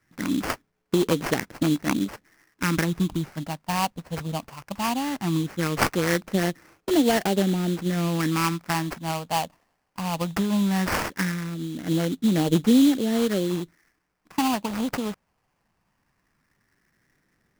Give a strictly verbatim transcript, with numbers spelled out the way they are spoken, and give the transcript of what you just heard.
the, the exact same things. Um, but I think we forget that because we don't talk about it, and we feel scared to, you know, let other moms know and mom friends know that uh, we're doing this, um, and then, you know, are we doing it right, or are we kind of like what you two